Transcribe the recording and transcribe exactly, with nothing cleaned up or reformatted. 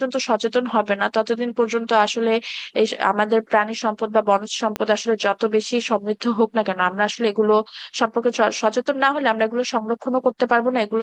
পর্যন্ত সচেতন হবে না ততদিন পর্যন্ত আসলে এই আমাদের প্রাণী সম্পদ বা বনজ সম্পদ আসলে যত বেশি সমৃদ্ধ হোক না কেন আমরা আসলে এগুলো সম্পর্কে সচেতন না হলে আমরা এগুলো সংরক্ষণও করতে পারবো না, এগুলো